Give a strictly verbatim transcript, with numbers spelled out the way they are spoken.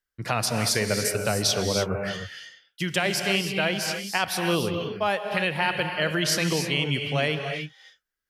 and constantly say that it's the dice or whatever. Do dice games dice? Absolutely. But can it happen every single game you play?